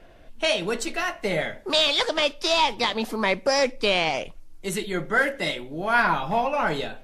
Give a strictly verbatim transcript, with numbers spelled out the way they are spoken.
Hey, what you got there? Man, look what my dad got me for my birthday. Is it your birthday? Wow, how old are you?